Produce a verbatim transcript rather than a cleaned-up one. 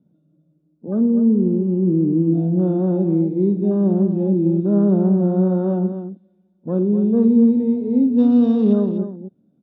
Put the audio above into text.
والنهار إذا جلاها والليل إذا يغشاها